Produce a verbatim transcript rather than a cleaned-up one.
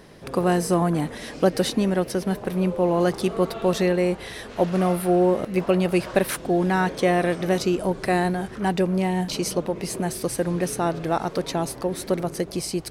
V takové zóně. V letošním roce jsme v prvním pololetí podpořili obnovu vyplňových prvků, nátěr, dveří, oken na domě číslo popisné sto sedmdesát dva, a to částkou sto dvacet tisíc.